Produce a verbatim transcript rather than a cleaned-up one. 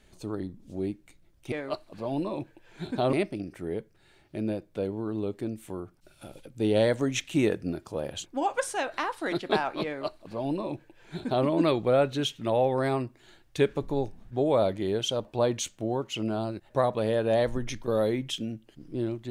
three week camp, I don't know, a camping trip, and that they were looking for uh, the average kid in the class. What was so average about you? I don't know. I don't know, but I was just an all-around typical boy, I guess. I played sports, and I probably had average grades, and, you know, just